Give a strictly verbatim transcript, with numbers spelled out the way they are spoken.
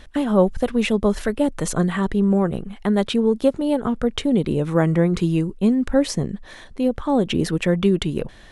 I hope that we shall both forget this unhappy morning, and that you will give me an opportunity of rendering to you, in person, the apologies which are due to you.